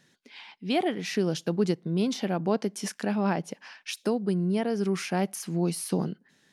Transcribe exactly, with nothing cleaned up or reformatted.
Вера решила, что будет меньше работать из кровати, чтобы не разрушать свой сон.